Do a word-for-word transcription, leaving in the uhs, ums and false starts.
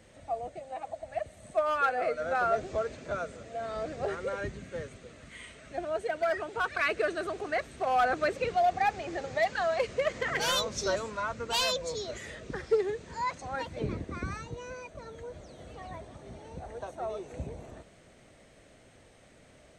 Você falou que não era pra comer fora, não, não era pra comer fora de casa. Não, não. Lá na área de festa. Ele falou assim, amor, vamos pra praia que hoje nós vamos comer fora. Foi isso que ele falou pra mim, você não veio não, hein? Não, não saiu nada da minha boca. Oi, filho. Tá muito sol aqui. Tá muito sol aqui.